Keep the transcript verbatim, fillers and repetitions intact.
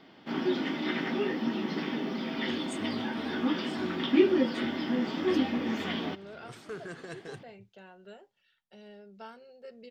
Denk geldi. Eee, ben de bir